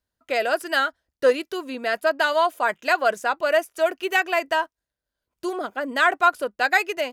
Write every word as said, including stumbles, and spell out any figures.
केलोच ना तरी तूं विम्याचो दावो फाटल्या वर्सापरस चड कित्याक लायता? तूं म्हाका नाडपाक सोदता काय कितें?